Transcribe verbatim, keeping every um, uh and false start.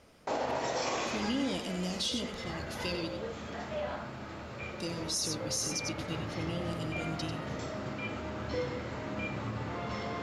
Cronulla and National Park ferry there are services between Cronulla and Dundee.